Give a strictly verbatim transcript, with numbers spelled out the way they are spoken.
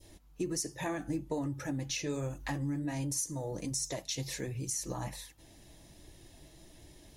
He was apparently born premature and remained small in stature through his life.